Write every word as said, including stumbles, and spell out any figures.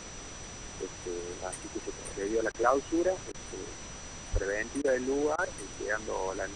Este, así que se procedió a la clausura este, preventiva del lugar, quedando la